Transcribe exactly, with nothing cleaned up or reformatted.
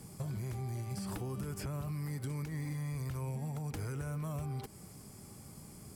همین نیست خودتم میدونی اینو دل من